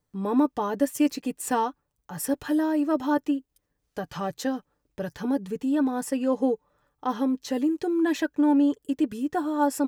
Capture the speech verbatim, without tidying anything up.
मम पादस्य चिकित्सा असफला इव भाति, तथा च प्रथमद्वितीयमासयोः अहं चलिन्तुं न शक्नोमि इति भीतः आसम्।